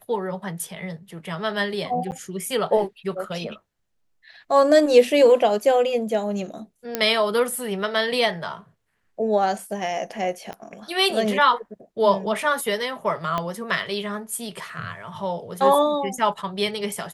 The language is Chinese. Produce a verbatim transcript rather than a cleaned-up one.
后任换前任，就这样慢慢练，你就熟悉了哦，就可以了。哦，那你是有找教练教你吗？嗯没有，我都是自己慢慢练的。哇塞，太强了！因为你那你，知道，我我嗯，上学那会儿嘛，我就买了一张季卡，然后我就去学哦，校旁边那个小